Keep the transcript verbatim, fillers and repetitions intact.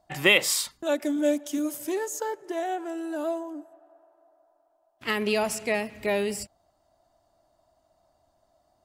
This. I can make you feel so damn alone. And the Oscar goes